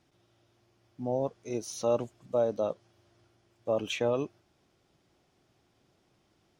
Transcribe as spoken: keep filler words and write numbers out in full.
Moore is served by the Walsall